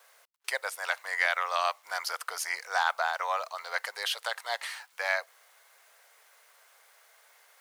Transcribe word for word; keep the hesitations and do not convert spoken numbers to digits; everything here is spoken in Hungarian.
Kérdeznélek még erről a nemzetközi lábáról a növekedéseteknek, de